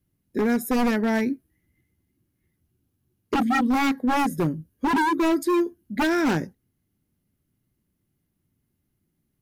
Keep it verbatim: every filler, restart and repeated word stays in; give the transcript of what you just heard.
Did I say that right? If you lack wisdom, who do you go to? God.